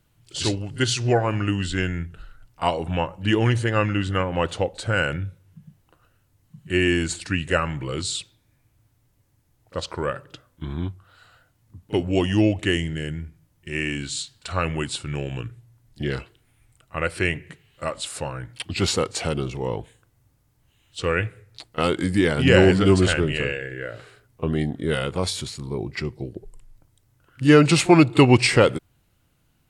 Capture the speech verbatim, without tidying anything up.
So this is where I'm losing out of my... The only thing I'm losing out of my top ten is Three Gamblers. That's correct. Mm-hmm. But what you're gaining is Time Waits for Norman. Yeah. And I think that's fine. Just at ten as well. Sorry? Uh, yeah, yeah, Norm, Norman's ten, yeah, yeah, yeah. I mean, yeah, that's just a little juggle. Yeah, I just want to double check that